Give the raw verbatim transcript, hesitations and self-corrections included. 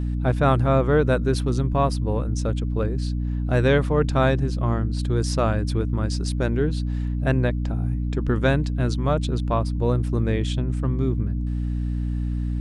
I found, however, that this was impossible in such a place. I therefore tied his arms to his sides with my suspenders and necktie to prevent as much as possible inflammation from movement.